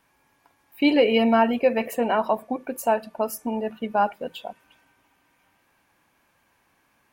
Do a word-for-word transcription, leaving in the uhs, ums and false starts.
Viele Ehemalige wechseln auch auf gut bezahlte Posten in der Privatwirtschaft.